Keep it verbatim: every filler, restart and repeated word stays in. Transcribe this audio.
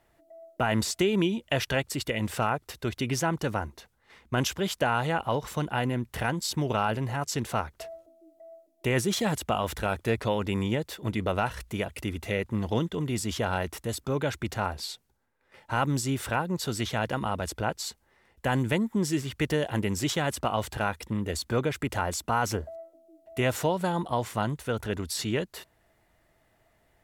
Beim STEMI erstreckt sich der Infarkt durch die gesamte Wand. Man spricht daher auch von einem transmuralen Herzinfarkt. Der Sicherheitsbeauftragte koordiniert und überwacht die Aktivitäten rund um die Sicherheit des Bürgerspitals. Haben Sie Fragen zur Sicherheit am Arbeitsplatz? Dann wenden Sie sich bitte an den Sicherheitsbeauftragten des Bürgerspitals Basel. Der Vorwärmaufwand wird reduziert